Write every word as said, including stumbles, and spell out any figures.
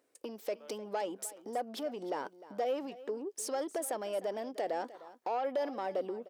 Infecting wipes ಲಭ್ಯವಿಲ್ಲ. ದಯವಿಟ್ಟು ಸ್ವಲ್ಪ ಸಮಯದ ನಂತರ ಆರ್ಡರ್ ಮಾಡಲು